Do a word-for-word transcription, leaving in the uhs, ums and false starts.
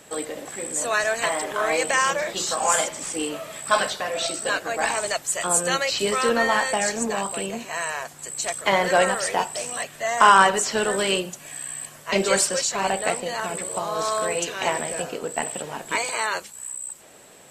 really good improvements. So I don't have to worry about her? Keep her on it to see how much better she's going to progress. Not going to have an upset um, stomach She is doing a lot better than walking and going up steps. Like uh, I would totally endorse this product. I think Chondropol is great, and I think it would benefit a lot of people. I have